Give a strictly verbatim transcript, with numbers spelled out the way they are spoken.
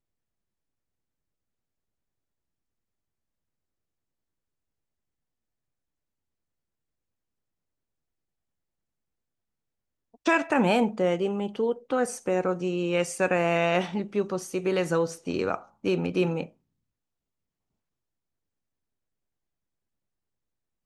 Certamente, dimmi tutto e spero di essere il più possibile esaustiva. Dimmi, dimmi.